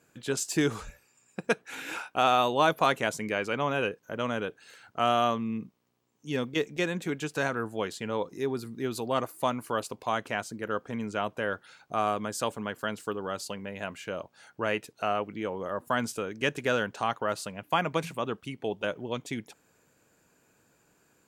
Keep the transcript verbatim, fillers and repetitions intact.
just to uh, live podcasting, guys. I don't edit. I don't edit. Um, you know, get get into it just to have her voice. You know, it was it was a lot of fun for us to podcast and get our opinions out there. Uh, myself and my friends for the Wrestling Mayhem show, right? Uh, you know, our friends to get together and talk wrestling and find a bunch of other people that want to. T-